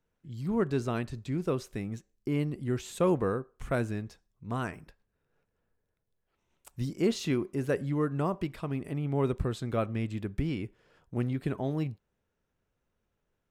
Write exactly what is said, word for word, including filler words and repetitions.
you are designed to do those things in your sober, present mind. The issue is that you are not becoming any more the person God made you to be when you can only